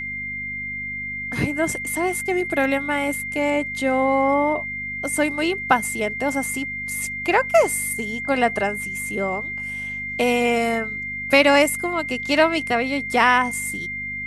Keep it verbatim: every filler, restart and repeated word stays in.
Ay, no sé, ¿sabes qué? Mi problema es que yo soy muy impaciente, o sea, sí, sí, creo que sí con la transición, eh, pero es como que quiero mi cabello ya así.